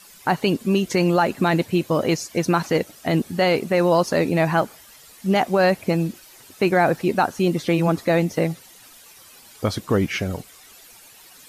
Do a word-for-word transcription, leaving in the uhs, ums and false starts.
I think meeting like-minded people is, is massive, and they, they will also, you know, help network and figure out if you, that's the industry you want to go into. That's a great shout.